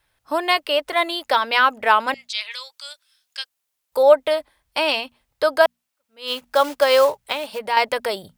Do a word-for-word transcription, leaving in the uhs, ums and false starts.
हुन केतिरनि ई कामयाबु ड्रामनि जहिड़ोकि कोर्ट ऐं तुग़लक़ में कमु कयो ऐं हिदायत कई।